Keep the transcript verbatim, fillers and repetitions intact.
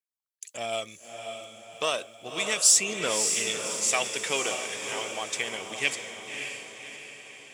Um, but what we have seen though in South Dakota and now in Montana, we have